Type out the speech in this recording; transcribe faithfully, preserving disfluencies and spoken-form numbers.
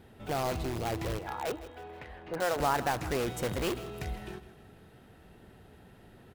Technology like A I. We heard a lot about creativity.